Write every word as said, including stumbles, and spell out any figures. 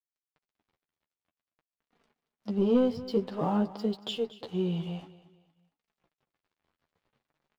двести двадцать четыре